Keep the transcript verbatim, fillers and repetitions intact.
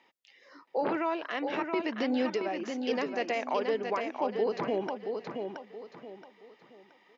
Overall, I'm happy with the new device, enough that I ordered one for both home